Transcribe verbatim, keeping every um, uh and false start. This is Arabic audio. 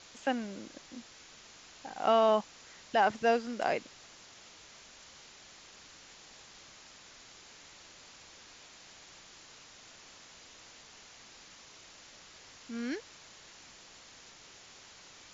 استنى. اه لا، في thousand island. امم